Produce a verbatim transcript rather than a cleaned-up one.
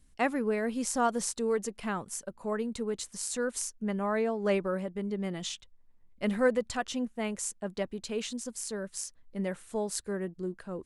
Everywhere he saw the steward's accounts, according to which the serfs' manorial labor had been diminished, and heard the touching thanks of deputations of serfs in their full-skirted blue coats.